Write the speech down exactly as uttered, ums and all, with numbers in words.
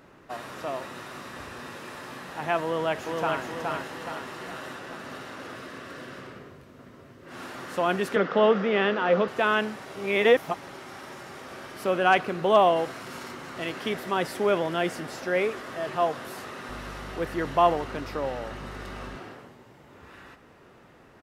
So I have a little extra time. time, time, time. So I'm just going to close the end. I hooked on it so that I can blow, and it keeps my swivel nice and straight. That helps with your bubble control.